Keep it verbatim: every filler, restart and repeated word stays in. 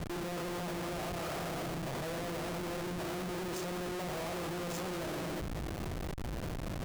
وخير الهدي هدي محمد صلى الله عليه وسلم